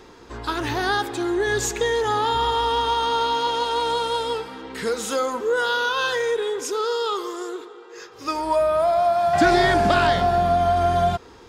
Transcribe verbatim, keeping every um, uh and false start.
I'd have to risk it all, 'cause the writing's on the wall. To the Empire!